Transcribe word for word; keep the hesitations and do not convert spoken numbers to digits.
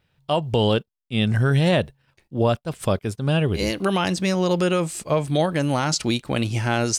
a bullet in her head. What the fuck is the matter with you? It reminds me a little bit of, of Morgan last week when he has